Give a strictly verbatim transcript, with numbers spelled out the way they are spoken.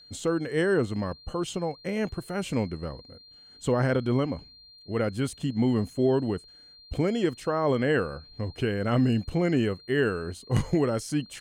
in certain areas of my personal and professional development. So I had a dilemma. Would I just keep moving forward with plenty of trial and error, okay, and I mean plenty of errors, or would I seek